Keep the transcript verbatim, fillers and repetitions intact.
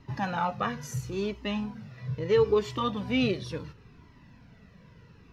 no canal, participem, entendeu? Gostou do vídeo?